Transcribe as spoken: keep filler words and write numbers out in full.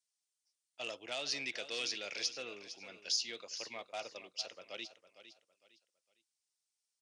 Elaborar els indicadors i la resta de documentació que forma part de l'Observatori